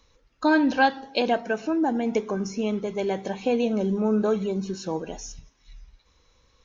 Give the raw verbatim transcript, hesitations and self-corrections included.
Conrad era profundamente consciente de la tragedia en el mundo y en sus obras.